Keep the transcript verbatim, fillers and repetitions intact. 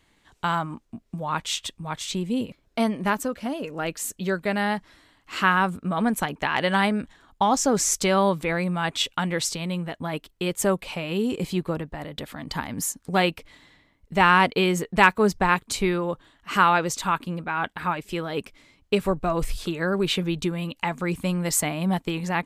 um, watched watched T V. And that's okay. Like, you're going to have moments like that. And I'm also still very much understanding that, like, it's okay if you go to bed at different times. Like, that is, that goes back to how I was talking about how I feel like if we're both here, we should be doing everything the same at the exact